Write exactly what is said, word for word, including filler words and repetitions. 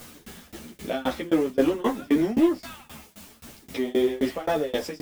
la Hyper Brute del uno, de Numos, que dispara de seis